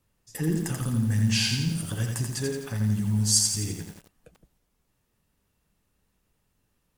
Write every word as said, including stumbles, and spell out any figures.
älteren Menschen rettete ein junges Leben.